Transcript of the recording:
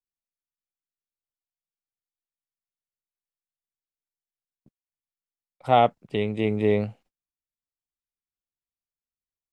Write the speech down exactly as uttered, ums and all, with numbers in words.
ครับจริงจริงจริง